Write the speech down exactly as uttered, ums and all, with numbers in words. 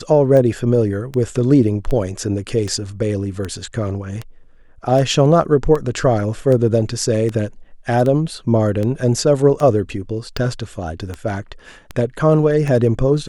already familiar with the leading points in the case of Bailey versus Conway. I shall not report the trial further than to say that Adams, Marden, and several other pupils testified to the fact that Conway had imposed